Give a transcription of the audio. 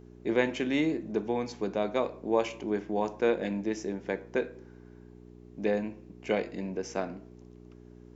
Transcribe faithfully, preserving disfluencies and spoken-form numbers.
Eventually, the bones were dug out, washed with water and disinfected, then dried in the sun.